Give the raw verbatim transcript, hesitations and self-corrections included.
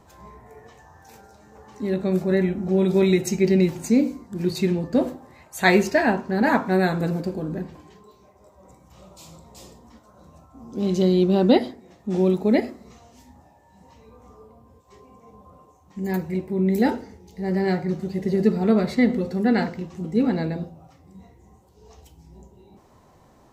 এরকম করে গোল গোল লেচি কেটে নিচ্ছি লুচির মতো। সাইজটা আপনারা আপনাদের আন্দাজ মতো করবেন। এই যে এইভাবে গোল করে নারকেল পুর নিলাম। রাজা নারকেল পুর খেতে যেহেতু ভালোবাসে, প্রথমটা নারকেল পুর দিয়ে বানালাম।